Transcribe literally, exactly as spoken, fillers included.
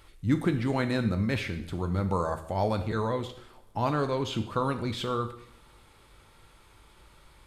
You can join in the mission to remember our fallen heroes, honor those who currently serve,